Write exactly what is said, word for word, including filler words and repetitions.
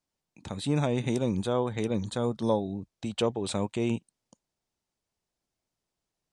頭先喺喜靈洲喜靈洲路跌咗部手機